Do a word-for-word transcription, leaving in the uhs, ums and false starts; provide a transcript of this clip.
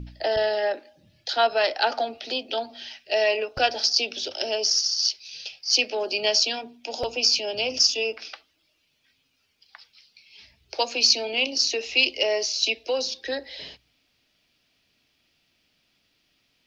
euh, travail accompli dans euh, le cadre sub, euh, subordination professionnelle se, professionnelle se fait, euh, suppose que